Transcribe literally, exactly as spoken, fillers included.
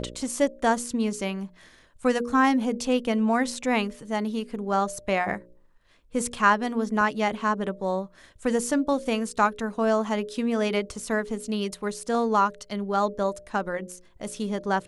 to sit thus musing, for the climb had taken more strength than he could well spare. His cabin was not yet habitable, for the simple things Doctor Hoyle had accumulated to serve his needs were still locked in well-built cupboards, as he had left